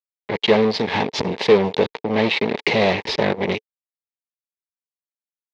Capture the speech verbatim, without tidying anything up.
Jones and Hanson filmed the cremation of Kerr ceremony.